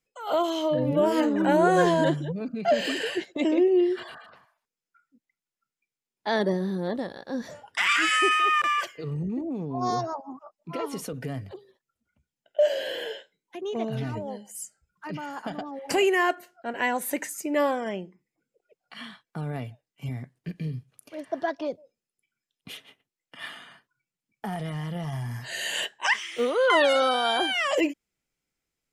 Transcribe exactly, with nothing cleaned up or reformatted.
Allah. Ada ada. Ooh. Oh. You guys are so good. I need oh a towel. I'm a, I'm a clean up on aisle sixty-nine. All right, here. Where's the bucket? Ara, ara. Ooh.